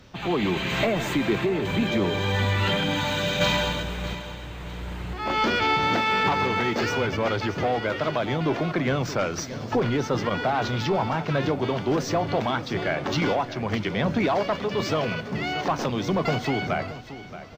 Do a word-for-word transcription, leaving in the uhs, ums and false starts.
Apoio S B T Vídeo. Aproveite suas horas de folga trabalhando com crianças. Conheça as vantagens de uma máquina de algodão doce automática, de ótimo rendimento e alta produção. Faça-nos uma consulta.